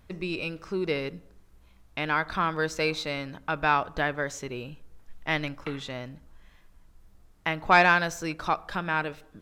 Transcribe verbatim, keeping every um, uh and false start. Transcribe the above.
to be included in our conversation about diversity and inclusion, and quite honestly co- come out of